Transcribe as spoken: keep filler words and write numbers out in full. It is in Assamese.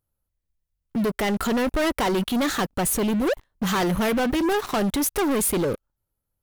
দোকানখনৰ পৰা কালি কিনা শাক-পাচলিবোৰ ভাল হোৱাৰ বাবে মই সন্তুষ্ট হৈছিলোঁ।